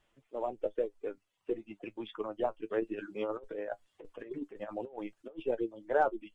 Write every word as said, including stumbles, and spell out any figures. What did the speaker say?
il novantasette se li distribuiscono gli altri paesi dell'Unione Europea e tre li teniamo noi. Noi saremo in grado di